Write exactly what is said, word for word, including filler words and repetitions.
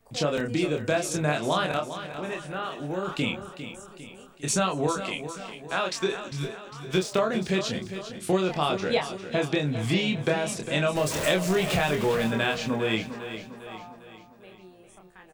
each other and be the best in that lineup when it's not working. It's not working. Alex, the, the, the starting pitching for the Padres yeah. has been the best in almost every category in the National League.